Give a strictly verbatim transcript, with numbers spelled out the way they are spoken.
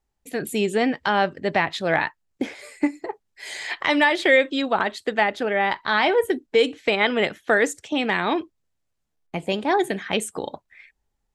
season of The Bachelorette. I'm not sure if you watched The Bachelorette. I was a big fan when it first came out. I think I was in high school.